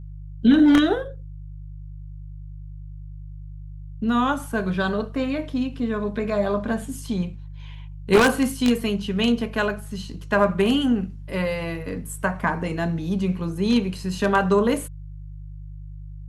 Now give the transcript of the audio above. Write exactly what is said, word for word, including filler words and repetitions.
Uhum. Nossa, eu já anotei aqui que já vou pegar ela para assistir. Eu assisti recentemente aquela que estava bem é, destacada aí na mídia, inclusive, que se chama Adolescente.